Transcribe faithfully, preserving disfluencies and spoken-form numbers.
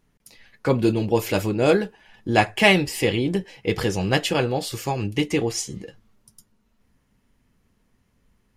Comme de nombreux flavonols, la kaempféride est présente naturellement sous forme d'hétérosides.